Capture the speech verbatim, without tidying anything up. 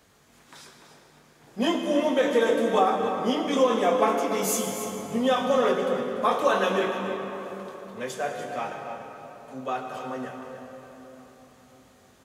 Ni kumu be kele tuba, ni biro ni a partir d'ici, dunia kono la bito, partout en Amérique. Nesta tukala, tuba tahmanya.